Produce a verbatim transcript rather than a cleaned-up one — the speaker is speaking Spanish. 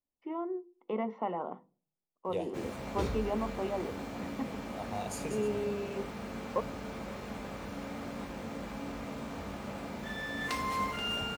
opción era ensalada. Ya. Horrible, porque yo no soy alérgica. Ajá, sí, sí, sí. Y